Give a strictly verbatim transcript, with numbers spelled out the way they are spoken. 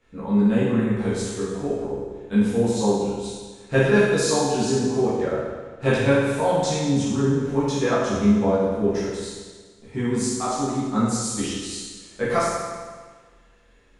on the neighboring post for a corporal and four soldiers, had left the soldiers in the courtyard, had had Fantine's room pointed out to him by the portress, who was utterly unsuspicious, accustomed